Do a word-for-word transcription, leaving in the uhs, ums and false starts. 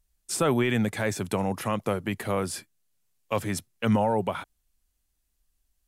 It's so weird in the case of Donald Trump, though, because of his immoral behaviour.